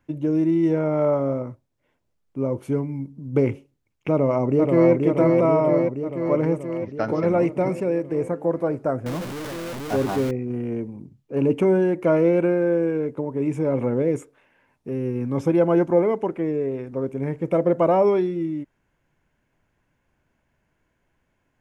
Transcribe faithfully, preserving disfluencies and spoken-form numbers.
Yo diría la opción B. Claro, habría que ver qué tanta, cuál es, cuál Distancia, es la ¿no? distancia de, de esa corta distancia, ¿no? Ajá. Porque el hecho de caer, eh, como que dice, al revés, eh, no sería mayor problema porque lo que tienes es que estar preparado y